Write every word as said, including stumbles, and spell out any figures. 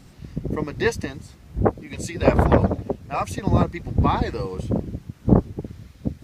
from a distance, you can see that flow. Now I've seen a lot of people buy those